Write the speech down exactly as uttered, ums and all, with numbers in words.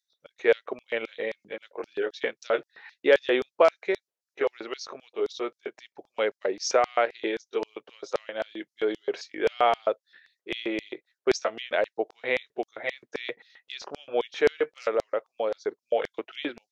queda como en, en, en la cordillera occidental, y allí hay un parque que ofrece pues, como todo esto de tipo como de paisajes, todo, toda esta vaina de biodiversidad, eh, pues también hay poco, poca gente, y es como muy chévere para la hora como de hacer como ecoturismo,